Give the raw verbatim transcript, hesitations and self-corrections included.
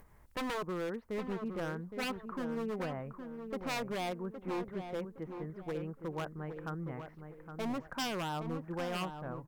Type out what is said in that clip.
The laborers, their duty done, walked coolly away. The tag rag withdrew to a safe distance, waiting for what might come next, and Miss Carlyle moved away also.